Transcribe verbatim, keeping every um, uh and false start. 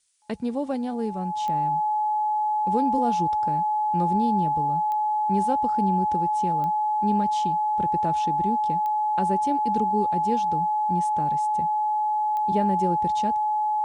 От него воняло иван-чаем. Вонь была жуткая, но в ней не было ни запаха немытого тела, ни мочи, пропитавшей брюки, а затем и другую одежду, ни старости. Я надела перчатки